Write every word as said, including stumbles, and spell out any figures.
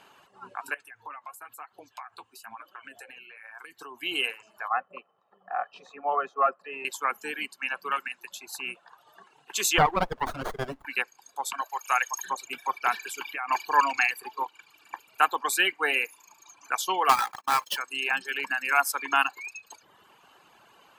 atleti ancora abbastanza compatto. Qui siamo naturalmente nelle retrovie, davanti eh, ci si muove su altri, su altri ritmi, naturalmente ci si, ci si augura che possano essere ritmi che possano portare qualcosa di importante sul piano cronometrico. Tanto prosegue da sola la marcia di Angelina Niran Sabiman